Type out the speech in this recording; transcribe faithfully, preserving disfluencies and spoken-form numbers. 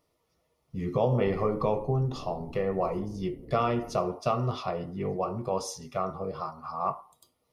如果未去過觀塘嘅偉業街就真係要搵個時間去行下